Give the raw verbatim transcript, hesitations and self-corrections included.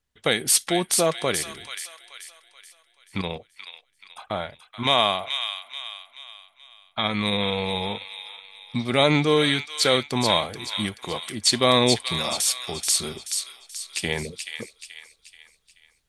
っぱりスポーツアパレルの、はい。まあ、あのーブランドを言っちゃうと、まあ、よくわか一番大きなスポーツ系の